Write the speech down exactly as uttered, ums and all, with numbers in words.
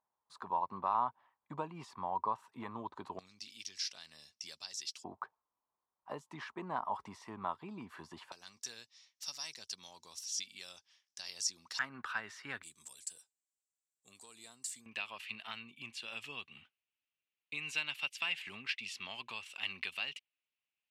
geworden war, überließ Morgoth ihr notgedrungen die Edelsteine, die er bei sich trug. Als die Spinne auch die Silmarilli für sich verlangte, verweigerte Morgoth sie ihr, da er sie um keinen Preis hergeben wollte. Ungoliant fing daraufhin an, ihn zu erwürgen. In seiner Verzweiflung stieß Morgoth einen gewaltigen